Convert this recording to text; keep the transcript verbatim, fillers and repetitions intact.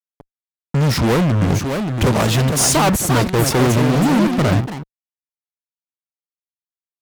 No joelho, no joelho, toda a gente sabe como é que é essa lesão no joelho, caralho.